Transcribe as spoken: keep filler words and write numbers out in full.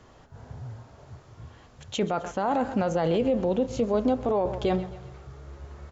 в чебоксарах на заливе будут сегодня пробки